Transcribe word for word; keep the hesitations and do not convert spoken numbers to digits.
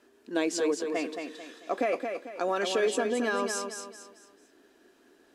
nicer with the paint. Okay, I want to show you something else.